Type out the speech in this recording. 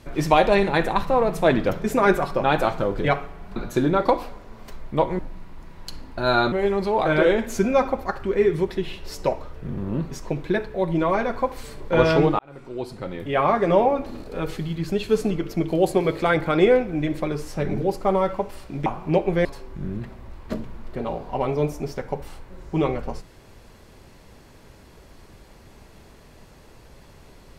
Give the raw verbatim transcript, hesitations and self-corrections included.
Ist weiterhin eins Komma achter oder zwei Liter? Ist ein eins Komma achter. Ein eins Komma achter, okay. Ja. Zylinderkopf, Nocken ähm, und so aktuell? Äh, Zylinderkopf aktuell wirklich Stock. Mhm. Ist komplett original der Kopf. Aber ähm, schon einer mit großen Kanälen. Ja, genau. Äh, für die, die es nicht wissen, die gibt es mit großen und mit kleinen Kanälen. In dem Fall ist es halt ein Großkanalkopf. Ein Nockenwert. Mhm. Genau. Aber ansonsten ist der Kopf unangepasst.